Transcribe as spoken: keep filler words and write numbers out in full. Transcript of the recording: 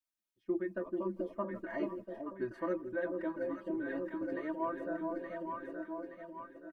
شوف انت بتقعد تتفرج عادي، بتتفرج بتلاقي بكام مليون، بتلاقيها مرة